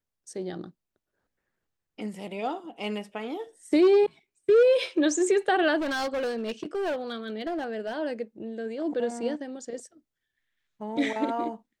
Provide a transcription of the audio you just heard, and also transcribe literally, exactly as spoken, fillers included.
se llama. ¿En serio? ¿En España? Sí, sí. No sé si está relacionado con lo de México de alguna manera, la verdad, ahora que lo digo, pero sí Oh, hacemos eso. oh, wow.